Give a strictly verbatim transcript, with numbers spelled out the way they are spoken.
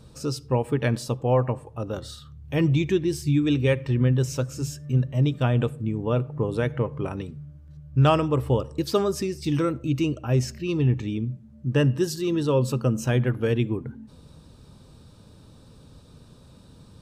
success, profit and support of others. And due to this, you will get tremendous success in any kind of new work, project or planning. Now number four, if someone sees children eating ice cream in a dream, then this dream is also considered very good.